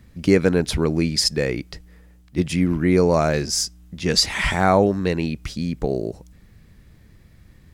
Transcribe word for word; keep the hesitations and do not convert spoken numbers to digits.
given its release date, did you realize just how many people